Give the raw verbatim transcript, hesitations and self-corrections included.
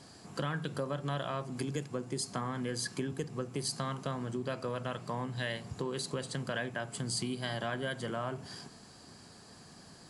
Current governor of Gilgit-Baltistan इस गिलगित-बल्तिस्तान का मौजूदा गवर्नर कौन है? तो इस क्वेश्चन का राइट ऑप्शन सी है, राजा जलाल